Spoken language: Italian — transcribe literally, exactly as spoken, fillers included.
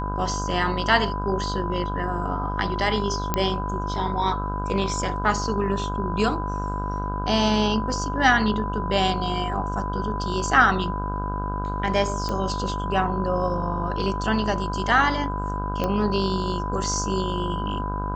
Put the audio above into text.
fosse a metà del corso per uh, aiutare gli studenti, diciamo, a tenersi al passo con lo studio. E in questi due anni tutto bene, ho fatto tutti gli esami. Adesso sto studiando elettronica digitale, che è uno dei corsi